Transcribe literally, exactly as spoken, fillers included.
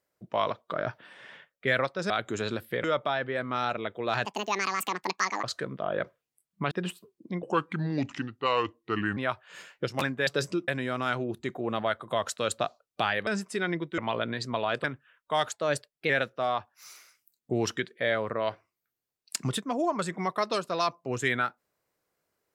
palkka ja kerrotte sen kyseiselle työpäivien määrällä, kun lähdet. Että ne työmäärä laskelmat tuonne palkalle. Laskentaan ja mä tietysti niin kaikki muutkin täyttelin. Ja jos mä olin teistä sitten tehnyt jonain huhtikuuna vaikka kaksitoista päivää sitten siinä niin työmalle, niin mä laitan kaksitoista kertaa kuusikymmentä euroa. Mutta sitten mä huomasin, kun mä katsoin sitä lappua siinä